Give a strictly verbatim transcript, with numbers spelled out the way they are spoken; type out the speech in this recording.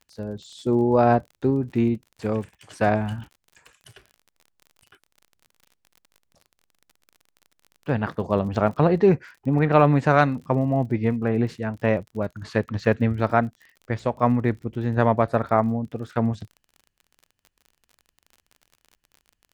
sesuatu di Jogja. Itu enak tuh kalau misalkan kalau itu ini mungkin kalau misalkan kamu mau bikin playlist yang kayak buat ngeset ngeset nih, misalkan besok kamu diputusin sama pacar kamu terus kamu